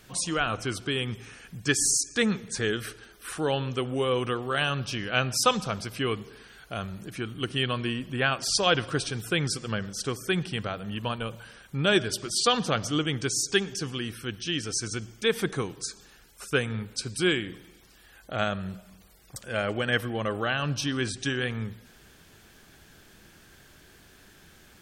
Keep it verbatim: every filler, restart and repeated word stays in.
marks you out as being distinctive from the world around you. And sometimes if you're um, if you're looking in on the, the outside of Christian things at the moment, still thinking about them, you might not know this, but sometimes living distinctively for Jesus is a difficult thing to do. Um, uh, when everyone around you is doing